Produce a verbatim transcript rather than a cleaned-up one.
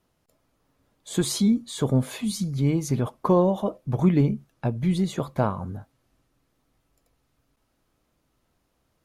Ceux-ci seront fusillés et leurs corps brûlés à Buzet-sur-Tarn.